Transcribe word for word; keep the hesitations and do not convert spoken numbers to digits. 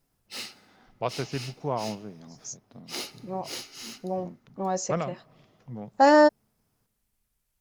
Bon, ça s'est beaucoup arrangé, en fait. Hein. Bon, bon, ouais, c'est Voilà. clair. Bon. Euh,